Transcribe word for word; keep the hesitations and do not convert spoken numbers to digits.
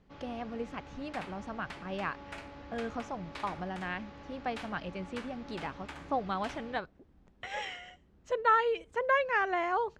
แกบริษัทที่แบบเราสมัครไปอ่ะเออเขาส่งตอบมาแล้วนะที่ไปสมัครเอเจนซี่ที่อังกฤษอ่ะเขาส่งมาว่าฉันแบบฉันได้ฉันได้งานแล้ว